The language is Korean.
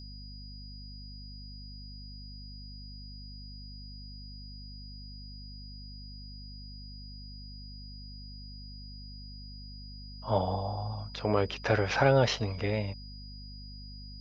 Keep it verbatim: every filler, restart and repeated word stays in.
어, 정말 기타를 사랑하시는 게